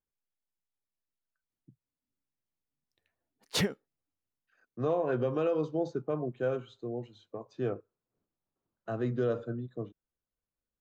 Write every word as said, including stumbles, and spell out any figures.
Non, et ben malheureusement, c'est pas mon cas. Justement, je suis parti euh, avec de la famille quand